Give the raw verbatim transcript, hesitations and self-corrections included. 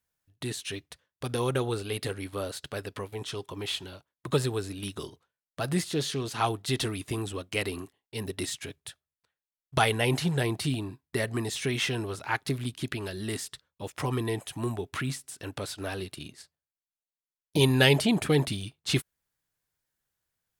district, but the order was later reversed by the provincial commissioner because it was illegal. But this just shows how jittery things were getting in the district. By nineteen nineteen, the administration was actively keeping a list of prominent Mumbo priests and personalities. In nineteen twenty, Chief